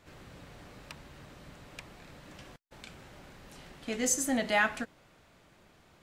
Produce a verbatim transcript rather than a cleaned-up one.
Okay, this is an adapter